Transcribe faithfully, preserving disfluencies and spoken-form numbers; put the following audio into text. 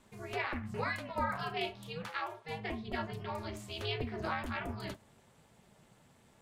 react. Wearing more of a cute outfit that he doesn't normally see me in because I, I don't really